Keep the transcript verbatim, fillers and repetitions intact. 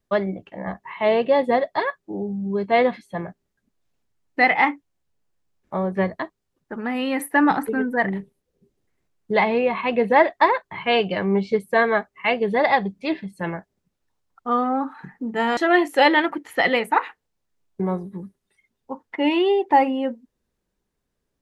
اقول لك انا حاجه زرقاء وطايره في السماء. زرقاء. اه زرقاء. طب ما هي السما اصلا زرقاء. لا هي حاجه زرقاء، حاجه مش السماء، حاجه زرقاء بتطير في السماء. اه، ده شبه السؤال اللي انا كنت سألاه، صح؟ مظبوط. اوكي. طيب،